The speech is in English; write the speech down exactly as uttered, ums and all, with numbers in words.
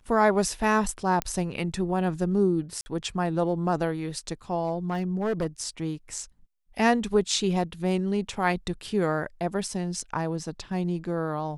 for I was fast lapsing into one of the moods which my little mother used to call my morbid streaks, and which she had vainly tried to cure ever since I was a tiny girl.